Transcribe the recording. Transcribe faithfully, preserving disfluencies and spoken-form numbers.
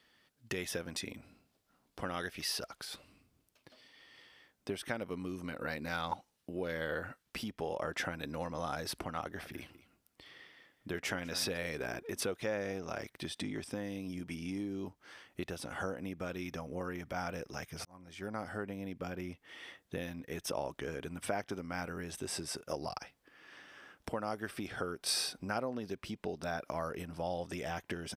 Day seventeen. Pornography sucks. There's kind of a movement right now where people are trying to normalize pornography. They're trying to say that it's okay, like, just do your thing, you be you, it doesn't hurt anybody, don't worry about it, like, as long as you're not hurting anybody, then it's all good. And the fact of the matter is, this is a lie. Pornography hurts not only the people that are involved, the actors